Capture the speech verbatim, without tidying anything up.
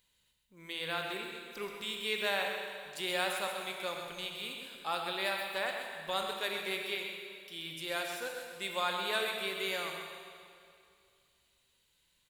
मेरा दिल त्रुट्टी गेदा ऐ जे अस अपनी कंपनी गी अगले हफ्तै बंद करी देगे की जे अस दिवालिया होई गेदे आं।